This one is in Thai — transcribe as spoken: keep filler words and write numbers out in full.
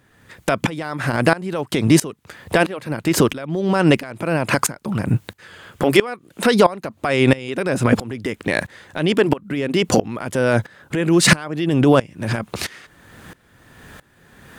แต่พยายามหาด้านที่เราเก่งที่สุดด้านที่เราถนัดที่สุดและมุ่งมั่นในการพัฒนาทักษะตรงนั้นผมคิดว่าถ้าย้อนกลับไปในตั้งแต่สมัยผมเด็กๆเนี่ยอันนี้เป็นบทเรียนที่ผมอาจจะเรียนรู้ช้าไปนิดนึงด้วยนะครับ